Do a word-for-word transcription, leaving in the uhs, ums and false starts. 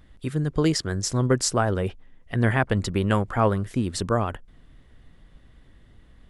Even the policemen slumbered slyly, and there happened to be no prowling thieves abroad.